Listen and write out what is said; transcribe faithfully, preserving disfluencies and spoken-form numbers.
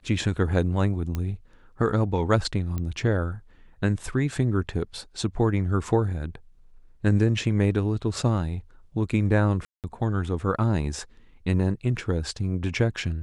She shook her head languidly, her elbow resting on the chair, and three fingertips supporting her forehead. And then she made a little sigh, looking down from the corners of her eyes in an interesting dejection.